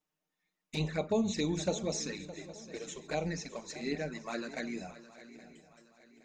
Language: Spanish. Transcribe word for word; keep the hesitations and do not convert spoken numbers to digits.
En Japón se usa su aceite, pero su carne se considera de mala calidad.